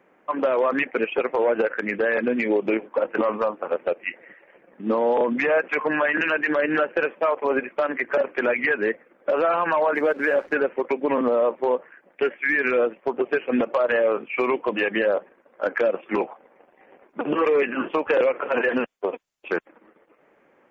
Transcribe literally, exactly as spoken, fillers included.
هم د عوامي پرشر په وجه کنيدا نه نیو دوی قاتلان ځان سره ساتي نو بیا چې کوم ماینونه دي ماینونه صرف ساوث وزیرستان کې کار په لګیا دي هغه هم اولی بعد بیا هفته د فوټوګونو په تصویر فوټو سیشن لپاره شروع کو بیا بیا کار سلوک د نورو اجنسو کې راځي